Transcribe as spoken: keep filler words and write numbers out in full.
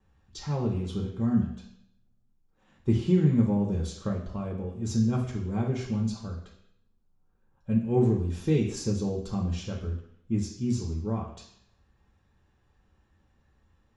Vitality is with a garment. The hearing of all this, cried Pliable, is enough to ravish one's heart. An overly faith, says old Thomas Shepard, is easily wrought.